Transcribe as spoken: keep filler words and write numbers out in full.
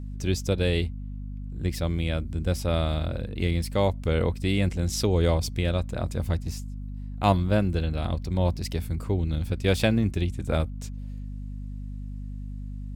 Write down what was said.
utrusta dig liksom med dessa egenskaper, och det är egentligen så jag har spelat det, att jag faktiskt använder den där automatiska funktionen, för att jag känner inte riktigt att